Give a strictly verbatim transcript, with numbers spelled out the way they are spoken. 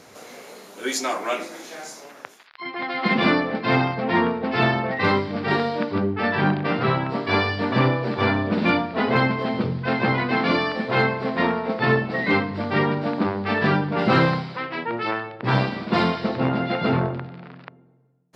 At least not running.